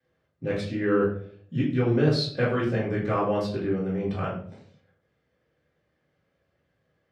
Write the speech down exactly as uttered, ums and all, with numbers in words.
next year, you, you'll miss everything that God wants to do in the meantime.